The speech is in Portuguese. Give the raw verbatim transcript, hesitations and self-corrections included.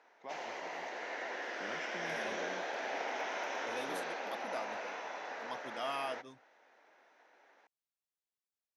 Claro. Eu acho que não é, é, mas aí você tem que tomar cuidado, então. Tomar cuidado.